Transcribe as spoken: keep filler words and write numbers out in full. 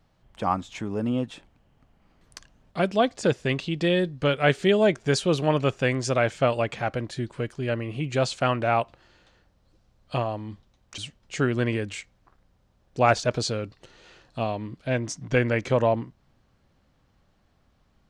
Jon's true lineage? I'd like to think he did, but I feel like this was one of the things that I felt like happened too quickly. I mean, he just found out um, his true lineage last episode, um, and then they killed him